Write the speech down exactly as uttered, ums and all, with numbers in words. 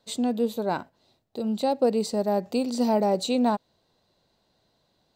प्रश्न दुसरा. तुमच्या परिसरातील झाडाची नावे